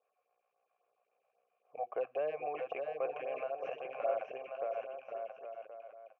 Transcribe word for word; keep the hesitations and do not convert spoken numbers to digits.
Угадай мультик по тринадцать карт.